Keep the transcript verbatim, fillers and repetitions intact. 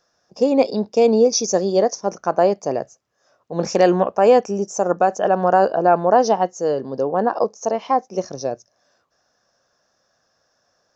كاينه امكانيه لشي تغييرات في هذه القضايا الثلاث، ومن خلال المعطيات اللي تسربات على مرا... على مراجعه المدونه او التصريحات اللي خرجات.